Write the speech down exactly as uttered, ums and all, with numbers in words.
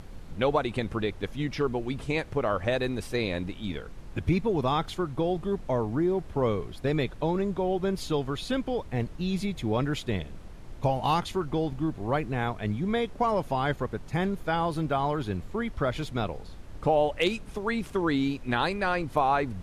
Nobody can predict the future, but we can't put our head in the sand either. The people with Oxford Gold Group are real pros. They make owning gold and silver simple and easy to understand. Call Oxford Gold Group right now, and you may qualify for up to ten thousand dollars in free precious metals. Call eight three three, nine nine five,